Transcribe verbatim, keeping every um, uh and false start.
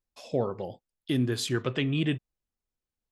horrible in this year, but they needed